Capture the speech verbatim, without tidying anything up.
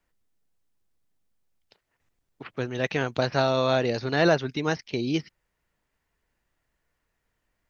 Uf, pues mira que me han pasado varias. Una de las últimas que hice